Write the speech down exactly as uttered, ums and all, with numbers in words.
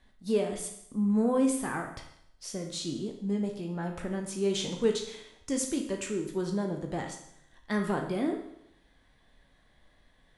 "Yes, Moissart," said she, mimicking my pronunciation, which, to speak the truth, was none of the best. "And what then?"